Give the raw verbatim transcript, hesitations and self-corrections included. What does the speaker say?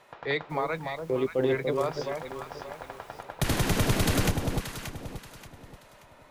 एक मारा गोली पड़ी है के पास।